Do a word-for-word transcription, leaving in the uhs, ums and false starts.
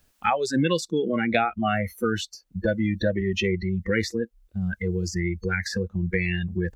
I was in middle school when I got my first W W J D bracelet. Uh, it was a black silicone band with